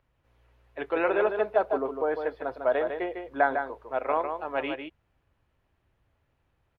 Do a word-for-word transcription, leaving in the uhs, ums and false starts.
El color de los tentáculos puede ser transparente, blanco, marrón, amarillo.